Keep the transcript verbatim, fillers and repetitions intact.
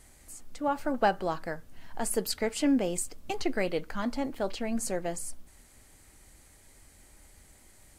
to offer WebBlocker, a subscription-based integrated content filtering service.